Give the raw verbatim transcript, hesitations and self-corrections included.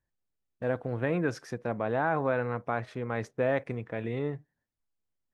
Era com vendas que você trabalhava ou era na parte mais técnica ali?